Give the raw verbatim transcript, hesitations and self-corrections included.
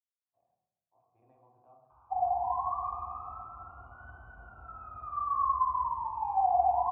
Being able to talk.